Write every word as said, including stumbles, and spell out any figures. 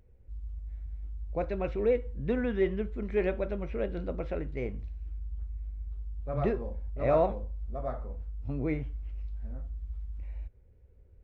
Quatre Masolet, dulu din, dulu pun sudah Quatre Masolet tentang pasal itu. Labako, labako, labako. Oui.